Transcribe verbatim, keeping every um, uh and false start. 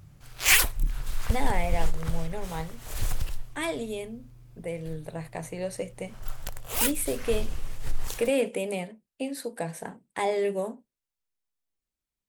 Nada, era muy normal. Alguien del rascacielos este dice que cree tener en su casa algo